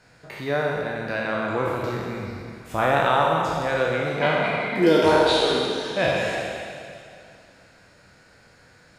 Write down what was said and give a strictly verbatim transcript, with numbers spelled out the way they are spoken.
Hier in deiner wohlverdienten Feierabend, mehr oder weniger. Ja, das stimmt.